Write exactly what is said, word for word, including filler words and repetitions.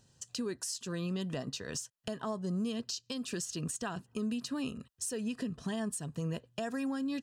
to extreme adventures and all the niche, interesting stuff in between, so you can plan something that everyone you're